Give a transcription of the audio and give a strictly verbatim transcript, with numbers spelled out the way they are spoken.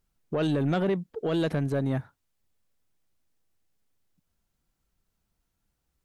ولا المغرب ولا تنزانيا؟